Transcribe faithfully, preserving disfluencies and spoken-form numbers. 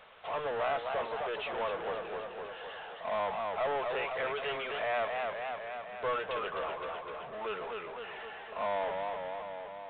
On the last son of a bitch you want to burn, um, I will take everything you have, burn it to the ground, literally. Um,